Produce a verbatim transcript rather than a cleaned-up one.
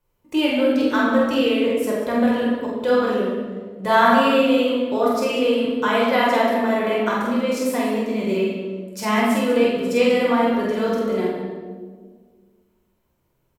എണ്ണൂറ്റി അമ്പത്തിയേഴ് സെപ്റ്റംബറിലും ഒക്ടോബറിലും ദാതിയയിലെയും ഓർച്ചയിലെയും അയൽ രാജാക്കന്മാരുടെ അധിനിവേശ സൈന്യത്തിനെതിരെ ഝാൻസിയുടെ വിജയകരമായ പ്രതിരോധത്തിന്